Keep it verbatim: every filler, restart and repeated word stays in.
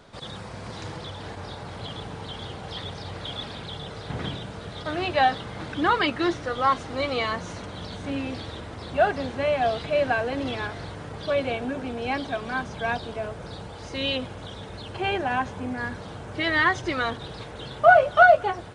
Amiga, no me gustan las líneas. Si yo deseo que la línea puede movimiento más rápido. Sí. Qué lástima. Qué lástima. ¡Uy, oiga!